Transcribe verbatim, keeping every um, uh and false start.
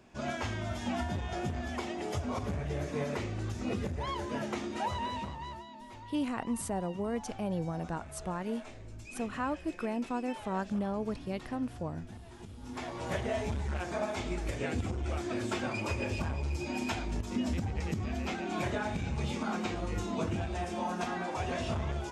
He hadn't said a word to anyone about Spotty, so how could Grandfather Frog know what he had come for?